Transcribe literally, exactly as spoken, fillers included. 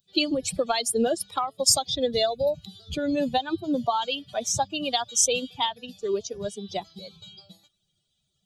vacuum which provides the most powerful suction available to remove venom from the body by sucking it out the same cavity through which it was injected.